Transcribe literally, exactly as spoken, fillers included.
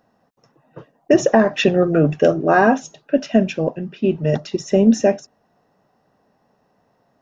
This action removed the last potential impediment to same-sex marriage.